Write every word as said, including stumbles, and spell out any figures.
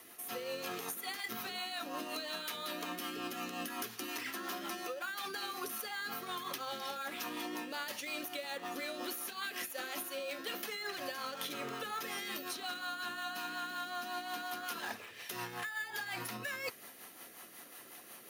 They said farewell, but I'll know several are. My dreams get real bizarre, cause I seem to feel and I'll keep them in jar. I like to make